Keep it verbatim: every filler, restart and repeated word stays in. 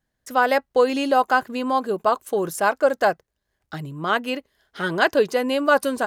वाले पयलीं लोकांक विमो घेवपाक फोर्सार करतात आनी मागीर हांगां थंयचे नेम वाचून सांगतात.